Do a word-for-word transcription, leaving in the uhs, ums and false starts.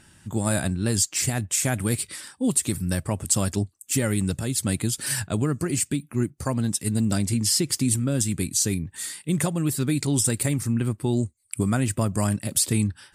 Maguire and Les Chad Chadwick, or to give them their proper title, Jerry and the Pacemakers, uh, were a British beat group prominent in the nineteen sixties Mersey beat scene. In common with the Beatles, they came from Liverpool, were managed by Brian Epstein,